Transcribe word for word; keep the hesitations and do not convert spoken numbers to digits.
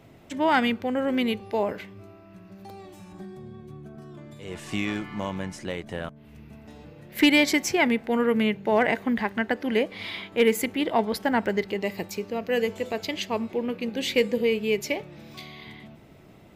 আসবো আমি পনেরো মিনিট পর। A few moments later. ফিরে এসেছি আমি পনেরো মিনিট পর। এখন ঢাকনাটা তুলে এই রেসিপির অবস্থান আপনাদেরকে দেখাচ্ছি। তো আপনারা দেখতে পাচ্ছেন সম্পূর্ণ কিন্তু সেদ্ধ হয়ে গিয়েছে।